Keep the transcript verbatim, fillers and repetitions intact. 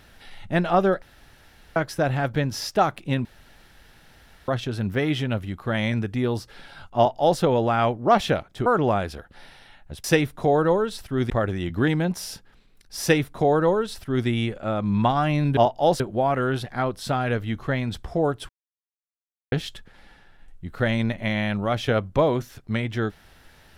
and other products that have been stuck in Russia's invasion of Ukraine. The deals uh, also allow Russia to fertilizer as safe corridors through the part of the agreements, safe corridors through the uh, mined uh, also waters outside of Ukraine's ports. Ukraine and Russia, both major